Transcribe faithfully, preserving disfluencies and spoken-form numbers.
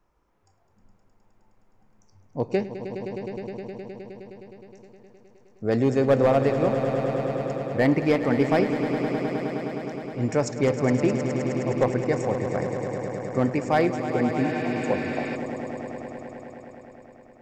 Okay, values एक बार दोबारा देख लो। रेंट की है ट्वेंटी फाइव, इंटरेस्ट की है ट्वेंटी और प्रॉफिट की है forty five. Twenty five, twenty, forty five.